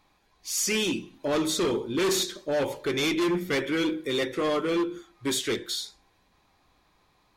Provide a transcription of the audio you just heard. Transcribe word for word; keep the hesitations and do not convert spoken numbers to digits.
See also List of Canadian federal electoral districts.